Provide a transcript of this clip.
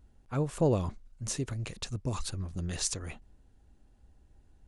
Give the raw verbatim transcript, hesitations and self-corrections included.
I will follow and see if I can get to the bottom of the mystery.